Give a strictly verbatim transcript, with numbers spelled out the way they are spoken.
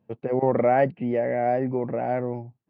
Esté borracho y haga algo raro.